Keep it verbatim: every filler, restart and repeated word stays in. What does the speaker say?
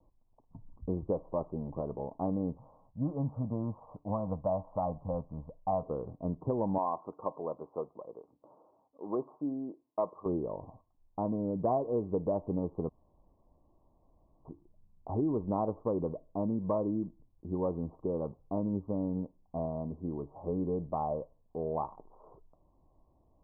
is just fucking incredible. I mean, you introduce one of the best side characters ever and kill him off a couple episodes later. Richie Aprile. I mean, that is the definition of... He was not afraid of anybody. He wasn't scared of anything. And he was hated by lots.